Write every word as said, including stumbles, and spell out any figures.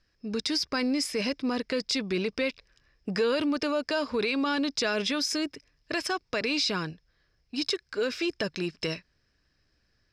بہٕ چھس پننہ صحت مرکز چہ بلہ پیٹھ غیر متوقع ہُریمانہ چارجو سۭتۍ رژھاہ پریشان۔ یہ چھ کٲفی تکلیف دہ۔